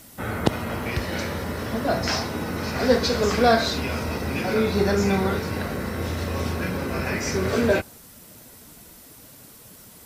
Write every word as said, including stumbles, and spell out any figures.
خلاص هذا تشغل فلاش يجي ذا المنور